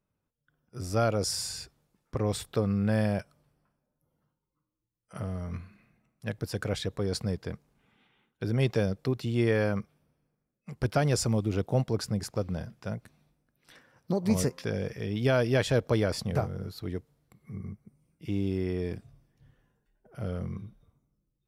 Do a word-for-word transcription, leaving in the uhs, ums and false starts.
зараз просто не, як би це краще пояснити. Розумієте, тут є питання саме дуже комплексне і складне, так? Ну, дивіться. От, я, я ще пояснюю так. свою. І е,